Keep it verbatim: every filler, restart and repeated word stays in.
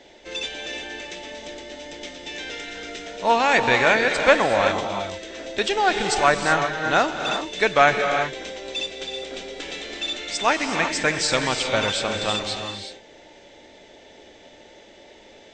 Oh hi, Big Eye, it's been a while. Did you know I can slide now? No? Goodbye. Sliding makes things so much better sometimes.